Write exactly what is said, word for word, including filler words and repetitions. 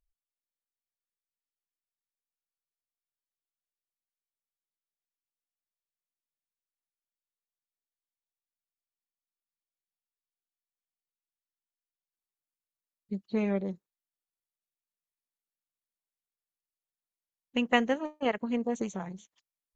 Qué chévere. Me encanta estudiar con gente así, ¿sabes?